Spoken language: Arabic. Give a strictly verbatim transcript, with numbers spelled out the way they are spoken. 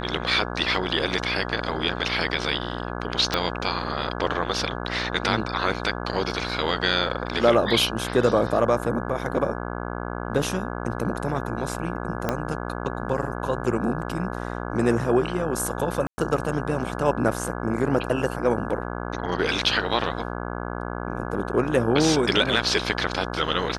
لما حد يحاول يقلد حاجة أو يعمل حاجة زي بمستوى بتاع بره مثلا. أنت عند... مم. عندك عقدة الخواجة لا ليفل لا بص، وحش. مش كده بقى، تعالى بقى افهمك بقى حاجه بقى. باشا، انت مجتمعك المصري انت عندك اكبر قدر ممكن من الهويه والثقافه اللي تقدر تعمل بيها محتوى بنفسك من غير ما تقلد حاجه من بره. هو ما بيقلدش حاجة بره أهو. ما انت بتقول لي بس اهو لا، ان نفس الفكرة بتاعت زي ما أنا قلت